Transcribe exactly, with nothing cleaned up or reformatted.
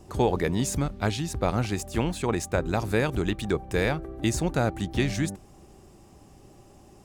micro-organismes agissent par ingestion sur les stades larvaires de lépidoptère et sont à appliquer juste